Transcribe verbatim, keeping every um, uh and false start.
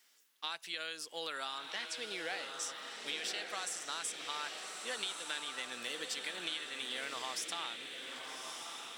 I P Os all around, that's when you raise. When your share price is nice and high, you don't need the money then and there, but you're going to need it in a year and a half's time.